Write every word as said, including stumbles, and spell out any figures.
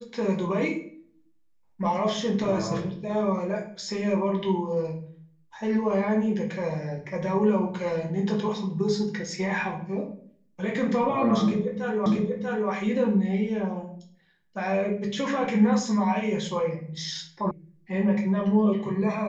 دبي. معرفش انت اه. سافرتها ولا لا، بس هي برضو آه، حلوة يعني، ده ك- كدولة وكأن انت تروح تتبسط كسياحة وكده. ولكن طبعا اه. مشكلتها مشكلتها الوحيدة ان هي بتشوفها كأنها صناعية شوية، مش طبيعية. هي كأنها مو- كلها